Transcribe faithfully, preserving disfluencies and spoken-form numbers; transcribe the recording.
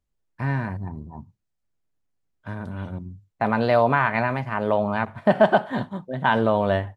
อ่าใช่ใช่อ่าอ่าอ่าแต่มันเร็วมากเลยนะไม่ทันลงนะครับไม่ทันลงเลย